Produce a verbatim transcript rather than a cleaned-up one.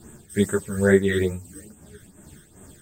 speaker from radiating.